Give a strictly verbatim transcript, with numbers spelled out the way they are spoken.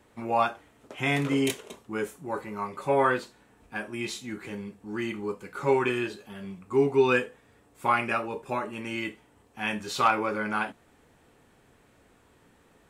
somewhat handy with working on cars. At least you can read what the code is and Google it, find out what part you need, and decide whether or not